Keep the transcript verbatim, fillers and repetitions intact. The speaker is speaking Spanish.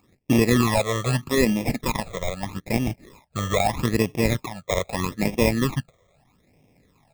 Luego llegaba un grupo de música regional mexicana, y ya ese grupo era para con los más grandes